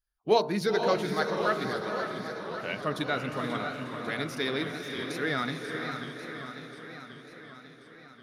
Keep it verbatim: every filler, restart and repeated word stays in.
Well, these are the coaches Mike McCarthy had okay. from two thousand twenty-one. Brandon Staley, Sirianni,